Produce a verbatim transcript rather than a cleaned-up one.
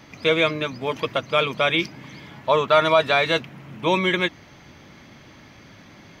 तभी हमने बोट को तत्काल उतारी और उतारने के बाद जायजा दो मिनट में